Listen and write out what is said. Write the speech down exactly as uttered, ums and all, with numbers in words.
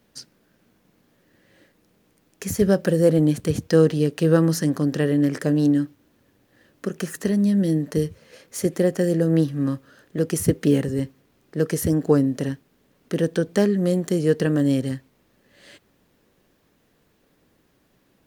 ¿Qué se va a perder en esta historia? ¿Qué vamos a encontrar en el camino? Porque extrañamente se trata de lo mismo, lo que se pierde, lo que se encuentra, pero totalmente de otra manera.